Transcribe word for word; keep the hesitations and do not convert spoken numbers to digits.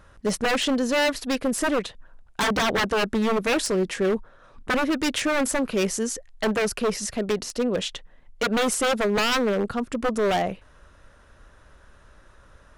This notion deserves to be considered. I doubt whether it be universally true, but if it be true in some cases, and those cases can be distinguished, it may save a long and uncomfortable delay.